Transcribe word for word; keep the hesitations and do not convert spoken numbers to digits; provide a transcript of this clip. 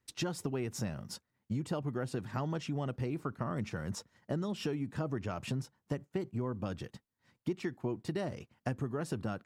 just the way it sounds. You tell Progressive how much you want to pay for car insurance, and they'll show you coverage options that fit your budget. Get your quote today at progressive dot